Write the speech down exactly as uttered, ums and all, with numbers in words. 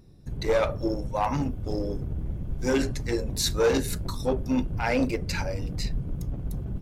Der Ovambo wird in zwölf Gruppen eingeteilt.